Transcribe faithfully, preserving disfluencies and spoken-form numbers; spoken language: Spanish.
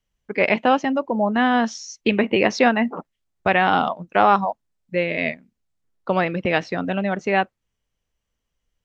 porque he estado haciendo como unas investigaciones para un trabajo de, como de investigación de la universidad